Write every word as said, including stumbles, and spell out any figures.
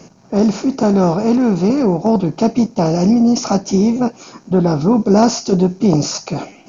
Elle fut alors élevée au rang de capitale administrative de la voblast de Pinsk.